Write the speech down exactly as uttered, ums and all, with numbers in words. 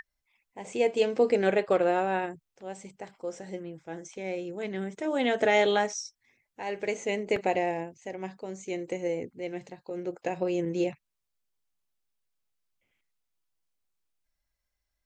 Hacía tiempo que no recordaba todas estas cosas de mi infancia y bueno, está bueno traerlas al presente para ser más conscientes de, de nuestras conductas hoy en día.